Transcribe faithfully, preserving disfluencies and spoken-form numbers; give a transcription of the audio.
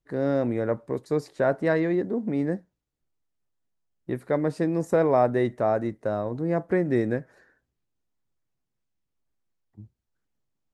cama e olhar pros outros chatos, e aí eu ia dormir, né? Ia ficar mexendo no celular, deitado e tal. Não ia aprender, né?